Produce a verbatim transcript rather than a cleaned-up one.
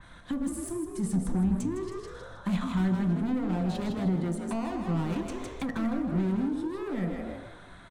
I was so disappointed. I hardly realize yet that it is all right, and I'm really here.